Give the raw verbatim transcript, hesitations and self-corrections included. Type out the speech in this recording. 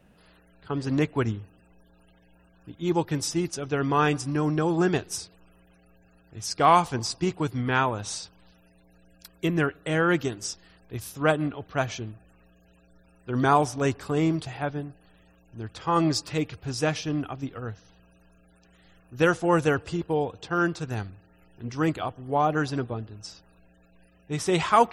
comes iniquity. The evil conceits of their minds know no limits. They scoff and speak with malice. In their arrogance, they threaten oppression. Their mouths lay claim to heaven, and their tongues take possession of the earth. Therefore their people turn to them and drink up waters in abundance. They say, how